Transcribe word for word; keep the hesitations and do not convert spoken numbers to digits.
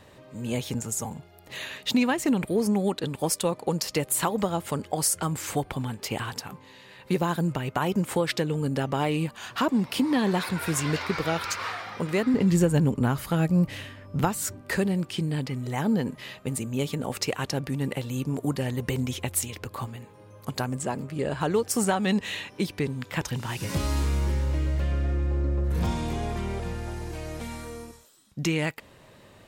Märchensaison. Schneeweißchen und Rosenrot in Rostock und Der Zauberer von Oz am Vorpommern-Theater. Wir waren bei beiden Vorstellungen dabei, haben Kinderlachen für Sie mitgebracht und werden in dieser Sendung nachfragen, was können Kinder denn lernen, wenn sie Märchen auf Theaterbühnen erleben oder lebendig erzählt bekommen? Und damit sagen wir Hallo zusammen, ich bin Katrin Weigel. Der